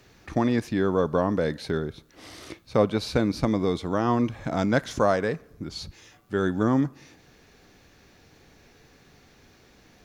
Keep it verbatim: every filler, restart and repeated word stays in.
twentieth year of our Brown Bag series. So I'll just send some of those around. Uh, next Friday, this very room,